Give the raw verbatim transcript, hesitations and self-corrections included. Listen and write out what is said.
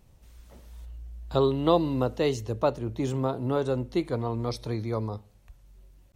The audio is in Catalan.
El nom mateix de patriotisme no és antic en el nostre idioma.